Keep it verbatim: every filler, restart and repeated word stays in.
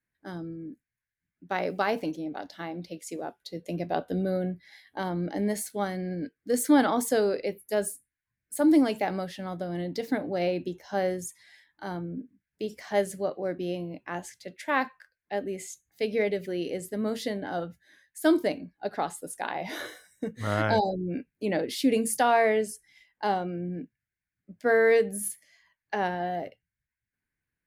um, by by thinking about time takes you up to think about the moon. Um, and this one, this one also, it does something like that motion, although in a different way, because um, because what we're being asked to track, at least figuratively, is the motion of something across the sky. Right. um, you know, shooting stars, um, birds, uh,